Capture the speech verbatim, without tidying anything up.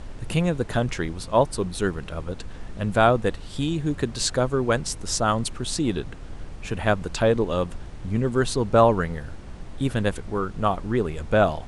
The king of the country was also observant of it, and vowed that he who could discover whence the sounds proceeded should have the title of Universal Bell Ringer, even if it were not really a bell.